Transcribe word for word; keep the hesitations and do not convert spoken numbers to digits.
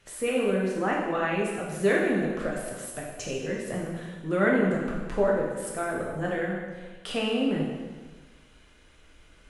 Sailors, likewise, observing the press of spectators and learning the purport of the scarlet letter, came and